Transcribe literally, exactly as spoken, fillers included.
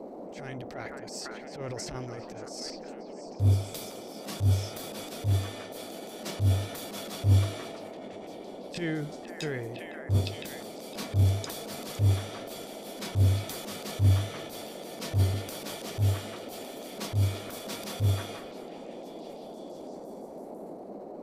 trying to practice, so it'll sound like this. Two, three.